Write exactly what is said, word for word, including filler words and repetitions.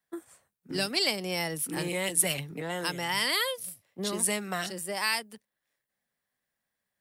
לא מילניאלס. זה, מילניאלס. המילניאלס? שזה מה? שזה עד...